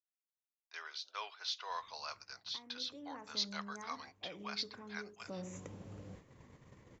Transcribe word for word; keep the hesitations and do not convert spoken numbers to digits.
There is no historical evidence I'm to meeting support this ever coming to Weston Penguin. First.